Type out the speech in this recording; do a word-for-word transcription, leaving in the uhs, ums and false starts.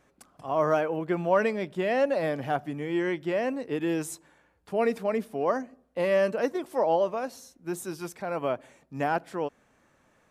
All right, well, good morning again, and Happy New Year again. It is twenty twenty-four, and I think for all of us, this is just kind of a natural